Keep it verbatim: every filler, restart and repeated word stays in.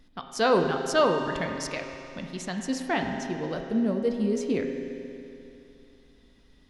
Not so, not so, returned the scout. When he sends his friends, he will let them know that he is here.